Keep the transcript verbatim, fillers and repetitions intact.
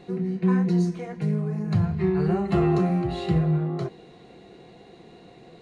I just can't do without. I love the way you shiver.